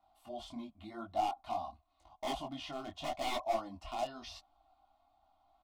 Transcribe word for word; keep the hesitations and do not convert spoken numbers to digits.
full sneak gear dot com. Also be sure to check out our entire